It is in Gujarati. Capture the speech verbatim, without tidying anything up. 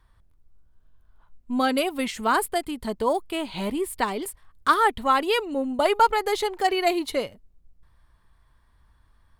મને વિશ્વાસ નથી થતો કે હેરી સ્ટાઈલ્સ આ અઠવાડિયે મુંબઈમાં પ્રદર્શન કરી રહી છે.